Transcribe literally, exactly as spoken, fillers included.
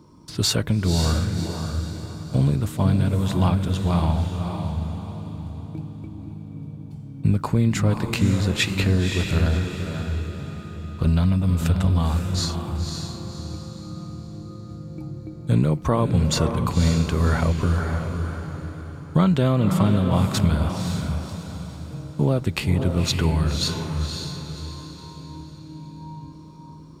The second door, only to find that it was locked as well. And the Queen tried the keys that she carried with her, but none of them fit the locks. And no problem, said the Queen to her helper. Run down and find the locksmith. We'll have the key to those doors.